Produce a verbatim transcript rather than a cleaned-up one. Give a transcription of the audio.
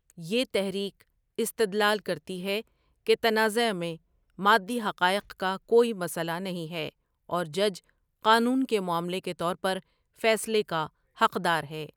یہ تحریک استدلال کرتی ہے کہ تنازعہ میں مادی حقائق کا کوئی مسئلہ نہیں ہے اور جج قانون کے معاملے کے طور پر فیصلے کا حقدار ہے۔